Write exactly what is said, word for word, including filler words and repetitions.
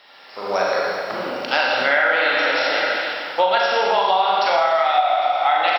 for weather. Mm, that's very interesting. Well, let's move along to our, uh, our next